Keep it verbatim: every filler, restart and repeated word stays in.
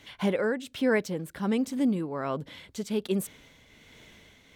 had urged Puritans coming to the New World to take in